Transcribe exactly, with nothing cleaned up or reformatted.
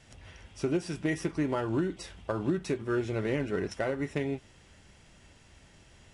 So this is basically my root, or rooted version of Android. It's got everything